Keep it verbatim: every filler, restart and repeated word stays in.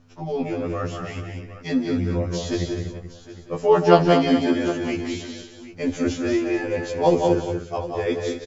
School University in New York City. Before jumping into this week's interesting and explosive updates,